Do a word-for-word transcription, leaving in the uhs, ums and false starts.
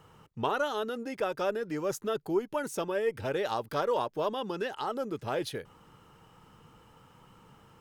મારા આનંદી કાકાને દિવસના કોઈપણ સમયે ઘરે આવકારો આપવામાં મને આનંદ થાય છે.